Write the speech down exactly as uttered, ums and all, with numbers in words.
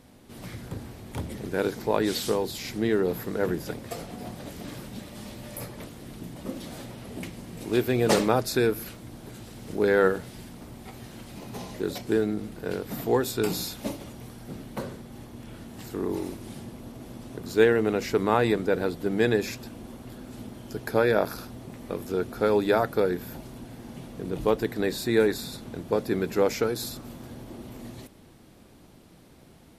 That is Klal Yisrael's shmira from everything. Living in a matziv where there's been uh, forces through Gzerim and Hashemayim that has diminished the koyach of the Kol Yaakov in the Bate Knesiyos and Bate Midrashos.